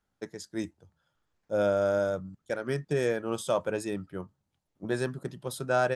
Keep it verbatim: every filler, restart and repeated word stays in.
Che è scritto. Uhm, chiaramente non lo so, per esempio, un esempio che ti posso dare